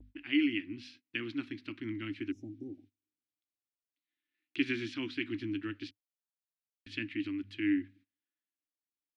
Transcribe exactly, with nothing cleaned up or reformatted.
aliens, there was nothing stopping them going through the front door. Because there's this whole sequence in the director's sentries on the two